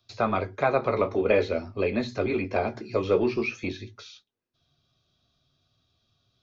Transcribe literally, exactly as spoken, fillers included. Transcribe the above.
Està marcada per la pobresa, la inestabilitat i els abusos físics.